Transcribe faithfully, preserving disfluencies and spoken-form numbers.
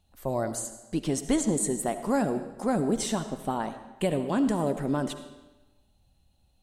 Forms, because businesses that grow, grow with Shopify. Get a one dollar per month